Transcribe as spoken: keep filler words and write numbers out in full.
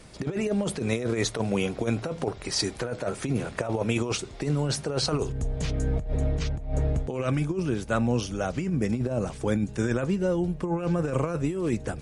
Deberíamos tener esto muy en cuenta porque se trata al fin y al cabo, amigos, de nuestra salud. Hola amigos, les damos la bienvenida a La Fuente de la Vida, un programa de radio y también